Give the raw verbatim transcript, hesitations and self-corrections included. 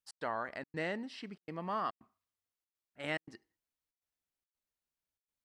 star, and then she became a mom. And